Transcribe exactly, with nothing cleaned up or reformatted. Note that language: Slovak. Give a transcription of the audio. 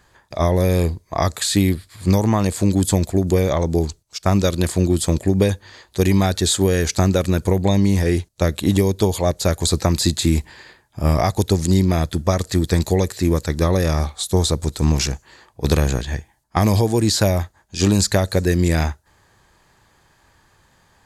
ale ak si v normálne fungujúcom klube alebo štandardne fungujúcom klube, ktorý máte svoje štandardné problémy, hej, tak ide o toho chlapca, ako sa tam cíti, ako to vníma, tú partiu, ten kolektív a tak ďalej a z toho sa potom môže odrážať, hej. Áno, hovorí sa Žilinská akadémia